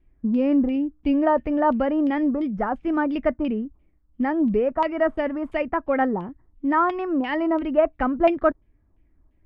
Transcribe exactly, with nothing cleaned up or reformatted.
ಏನ್ರಿ ತಿಂಗ್ಳ ತಿಂಗ್ಳ ಬರೀ ನನ್ ಬಿಲ್ ಜಾಸ್ತಿ ಮಾಡ್ಲಿಕತ್ತೀರಿ? ನಂಗ್ ಬೇಕಾಗಿರೋ ಸರ್ವಿಸ್ ಸೈತ ಕೊಡಲ್ಲ. ನಾನ್ ನಿಮ್ ಮ್ಯಾಲಿನವ್ರಿಗಿ ಕಂಪ್ಲೇಂಟ್ ಕೊಡ್